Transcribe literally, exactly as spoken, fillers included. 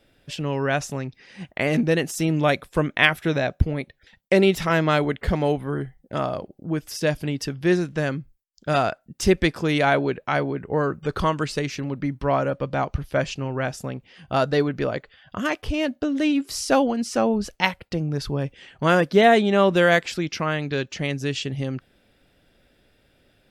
professional wrestling. And then it seemed like from after that point, anytime I would come over uh, with Stephanie to visit them, uh, typically I would, I would, or the conversation would be brought up about professional wrestling. Uh, they would be like, I can't believe so-and-so's acting this way. Well, I'm like, yeah, you know, they're actually trying to transition him